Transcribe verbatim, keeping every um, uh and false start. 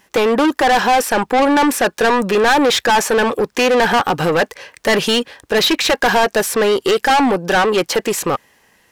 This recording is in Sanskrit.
तेण्डुल्करः सम्पूर्णं सत्रं विना निष्कासनम् उत्तीर्णः अभवत् तर्हि प्रशिक्षकः तस्मै एकां मुद्रां यच्छति स्म।